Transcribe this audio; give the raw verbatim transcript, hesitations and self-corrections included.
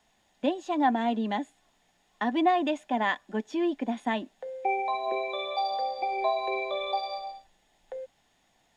電車が参ります。危ないですからご注意ください。